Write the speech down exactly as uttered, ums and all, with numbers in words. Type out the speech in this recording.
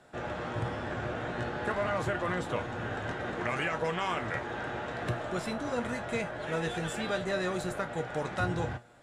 ¿Qué van a hacer con esto? ¡Una diagonal! Pues sin duda, Enrique, la defensiva el día de hoy se está comportando